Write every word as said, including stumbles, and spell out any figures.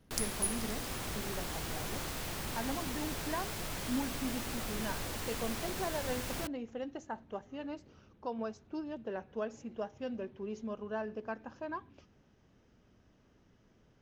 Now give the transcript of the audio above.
Tiempo libre y vida saludable. Hablamos de un plan multidisciplinar que contempla la realización de diferentes actuaciones como estudios de la actual situación del turismo rural de Cartagena,